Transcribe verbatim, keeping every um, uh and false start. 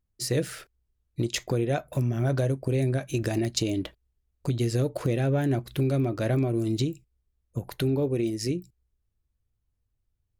UNICEF nikikorera omu mahanga garikurenga igana kyenda kugyezaho kuhwera abaana kutunga amagara marungi, okutunga oburinzi